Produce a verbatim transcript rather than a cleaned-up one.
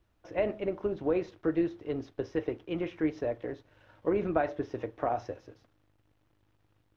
and it includes waste produced in specific industry sectors or even by specific processes.